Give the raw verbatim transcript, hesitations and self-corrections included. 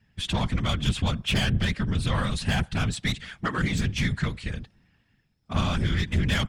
He's talking about just what Chad Baker Mazzaro's halftime speech. Remember, he's a JUCO kid uh, who, who now